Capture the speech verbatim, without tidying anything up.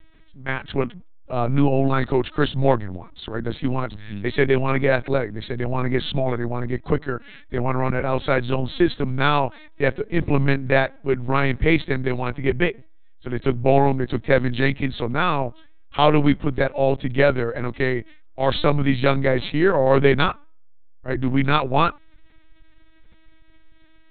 match what uh, new O-line coach Chris Morgan wants, right? Does he want? Mm-hmm. They said they want to get athletic. They said they want to get smaller. They want to get quicker. They want to run that outside zone system. Now they have to implement that with Ryan Pace. And they want to get big. So they took Borum. They took Tevin Jenkins. So now, how do we put that all together? And okay, are some of these young guys here, or are they not? Right? Do we not want